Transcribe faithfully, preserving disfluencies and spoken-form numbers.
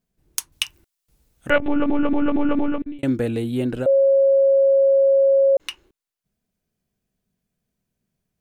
mbele yien